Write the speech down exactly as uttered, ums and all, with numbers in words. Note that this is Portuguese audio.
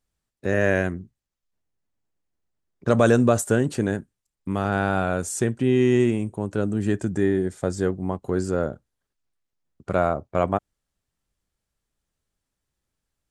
é, trabalhando bastante, né? Mas sempre encontrando um jeito de fazer alguma coisa para para